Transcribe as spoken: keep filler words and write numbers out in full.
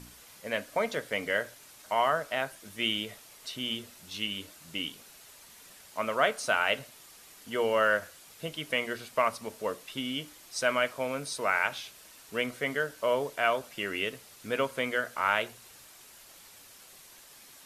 And then pointer finger, R, F, V, T, G, B. On the right side, your pinky finger is responsible for P, semicolon, slash, ring finger, O, L, period, middle finger, I,